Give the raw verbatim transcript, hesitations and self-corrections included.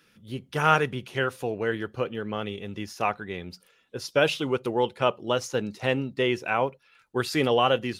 you got to be careful where you're putting your money in these soccer games, especially with the World Cup less than ten days out. We're seeing a lot of these